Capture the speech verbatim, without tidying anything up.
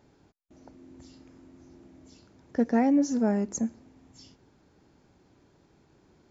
какая называется